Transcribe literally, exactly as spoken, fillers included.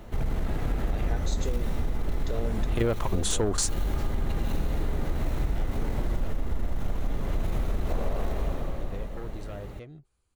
Here up on source. They all desired him.